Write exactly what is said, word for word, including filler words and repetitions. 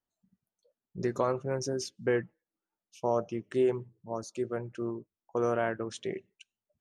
The conference's bid for the game was given to Colorado State.